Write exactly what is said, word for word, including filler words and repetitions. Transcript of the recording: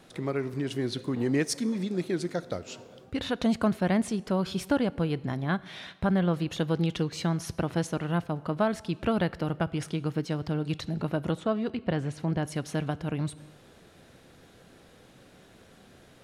Ale również w języku niemieckim i w innych językach także. Pierwsza część konferencji to historia pojednania. Panelowi przewodniczył ksiądz profesor Rafał Kowalski, prorektor Papieskiego Wydziału Teologicznego we Wrocławiu i prezes Fundacji Obserwatorium